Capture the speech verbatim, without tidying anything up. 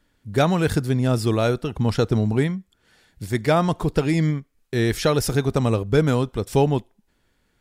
גם הולכת ונהיה זולה יותר, כמו שאתם אומרים, וגם הכותרים, אפשר לשחק אותם על הרבה מאוד פלטפורמות,